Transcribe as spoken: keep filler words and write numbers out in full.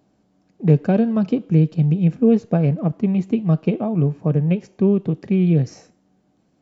the current market play can be influenced by an optimistic market outlook for the next two to three years